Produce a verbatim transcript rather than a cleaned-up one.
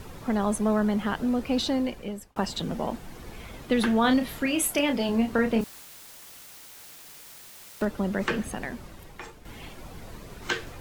Cornell's Lower Manhattan location is questionable. There's one freestanding birthing Brooklyn Birthing Center.